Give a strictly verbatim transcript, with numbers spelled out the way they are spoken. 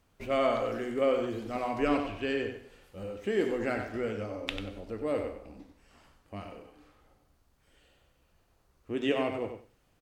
Ça, les gars, dans l'ambiance, tu sais, euh, si, moi j'ai inclus dans, dans n'importe quoi. Enfin, euh, je veux dire encore.